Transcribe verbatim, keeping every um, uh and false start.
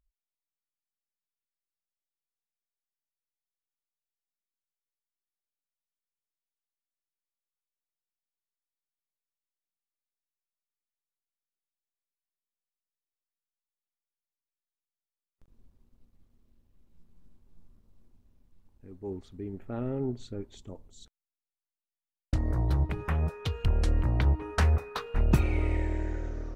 No balls have been found, so it stops.